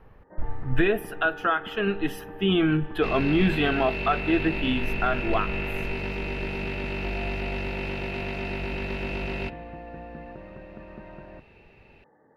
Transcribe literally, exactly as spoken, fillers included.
This attraction is themed to a museum of activities and wax.